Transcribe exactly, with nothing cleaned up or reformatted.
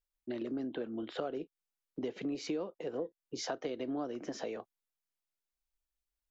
elementuen multzoari definizio edo izate eremua deitzen zaio.